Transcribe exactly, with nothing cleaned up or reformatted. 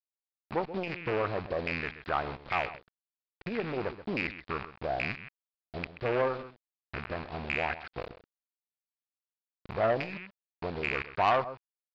Looking Thor had been in the giant's house. He had made a feast for them, and Thor had been unwatchful. Then, when they were far